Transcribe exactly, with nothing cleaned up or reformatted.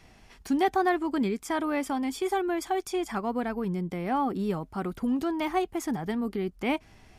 둔내터널 부근 일 차로에서는 시설물 설치 작업을 하고 있는데요. 이 여파로 동둔내 하이패스 나들목일 때